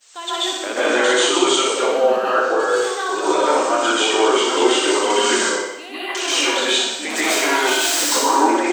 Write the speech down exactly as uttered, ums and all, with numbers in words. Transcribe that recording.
And then they're exclusive to Walmart hardware. eleven hundred stores coast to coast.